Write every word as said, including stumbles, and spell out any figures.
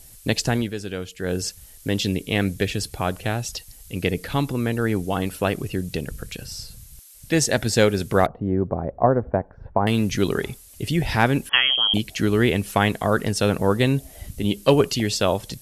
Next time you visit Ostras, mention the Ambitious Podcast and get a complimentary wine flight with your dinner purchase. This episode is brought to you by Artifacts Fine Jewelry. If you haven't found unique jewelry and fine art in Southern Oregon, then you owe it to yourself to